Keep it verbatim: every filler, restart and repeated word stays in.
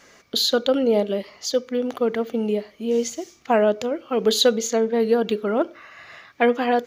উচ্চতম ন্যায়ালয় supreme court of India ই হৈছে ভাৰতৰ সৰ্বোচ্চ বিচাৰবিভাগীয় অধিকৰণ আৰু ভাৰত